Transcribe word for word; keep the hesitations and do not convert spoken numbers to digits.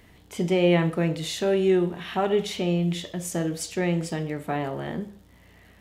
Today I'm going to show you how to change a set of strings on your violin.